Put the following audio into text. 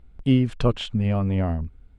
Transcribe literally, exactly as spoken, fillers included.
Eve touched me on the arm.